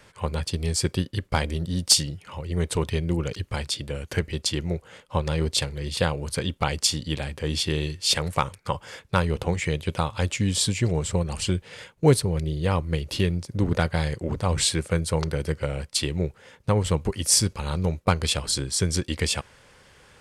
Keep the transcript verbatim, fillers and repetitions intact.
好，那今天是第一百零一集，好，因为昨天录了一百集的特别节目，好，那又讲了一下我这一百集以来的一些想法，好，那有同学就到 I G 私讯我说，老师，为什么你要每天录大概五到十分钟的这个节目？那为什么不一次把它弄半个小时甚至一个小时？